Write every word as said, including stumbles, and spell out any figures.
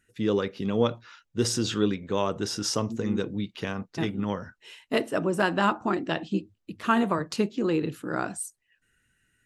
feel like, you know what, this is really God. This is something mm-hmm. that we can't yeah. ignore. It was at that point that he, he kind of articulated for us